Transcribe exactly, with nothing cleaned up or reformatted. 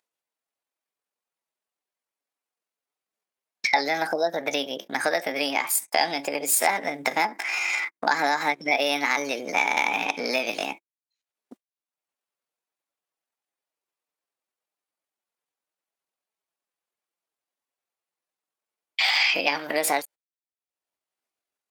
خلّينا ناخدها تدريجي، ناخدها تدريجي أحسن تمام، نبتدي بالسهل أنت فاهم، واحدة واحدة كده إيه نعلّي ال الlevel يعني. يا عم